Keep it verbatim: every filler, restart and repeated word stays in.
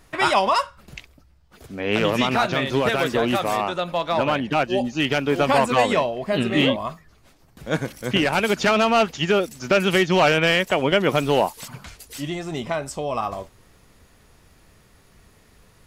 那边有吗？没有，他妈拿枪出来单有一发。对战报告。他妈你大局，你自己看对战报告。我看这边有，我看这边有啊。屁，他那个枪他妈提着子弹是飞出来的呢，但我应该没有看错啊。一定是你看错啦，老。